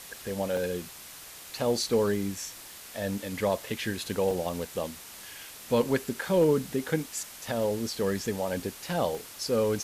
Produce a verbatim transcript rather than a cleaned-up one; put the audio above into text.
They want to tell stories and, and draw pictures to go along with them. But with the code, they couldn't tell the stories they wanted to tell. So